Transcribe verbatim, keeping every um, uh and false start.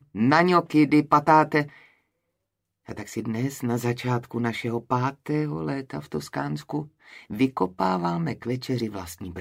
na ňokidy, patáte. A tak si dnes na začátku našeho pátého léta v Toskánsku vykopáváme k večeři vlastní